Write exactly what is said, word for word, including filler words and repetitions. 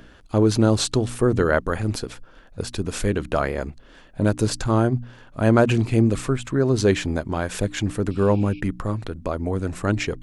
I was now still further apprehensive as to the fate of Diane, and at this time I imagine came the first realization that my affection for the girl might be prompted by more than friendship,